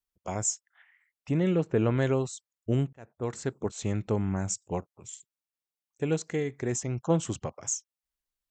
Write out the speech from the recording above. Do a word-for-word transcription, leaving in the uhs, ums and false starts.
paz, tienen los telómeros un catorce por ciento más cortos que los que crecen con sus papás.